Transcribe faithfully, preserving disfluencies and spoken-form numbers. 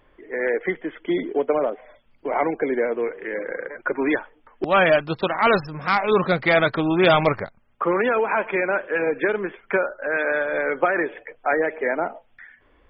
fiftieskii wadamadaas oo xanuunka la yidhaahdo kaduudiyaha. waaya doctor calas maxaa cudurkan keena kaduudiyaha marka? kaduudiyaha waxaa keena jermiska viruska ayaa keena